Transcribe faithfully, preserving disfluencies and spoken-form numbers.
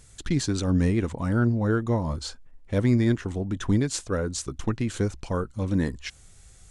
Its pieces are made of iron wire gauze, having the interval between its threads the twenty-fifth part of an inch.